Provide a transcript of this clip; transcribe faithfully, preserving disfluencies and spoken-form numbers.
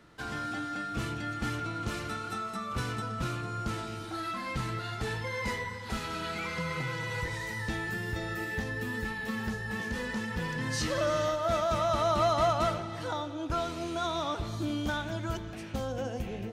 저